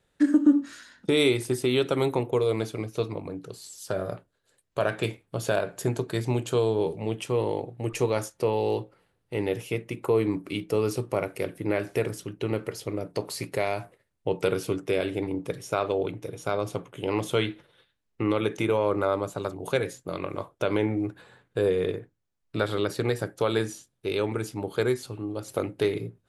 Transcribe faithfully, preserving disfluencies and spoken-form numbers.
Sí, sí, sí, yo también concuerdo en eso en estos momentos. O sea, ¿para qué? O sea, siento que es mucho, mucho, mucho gasto energético y, y todo eso para que al final te resulte una persona tóxica o te resulte alguien interesado o interesada. O sea, porque yo no soy, no le tiro nada más a las mujeres. No, no, no. También eh, las relaciones actuales de hombres y mujeres son bastante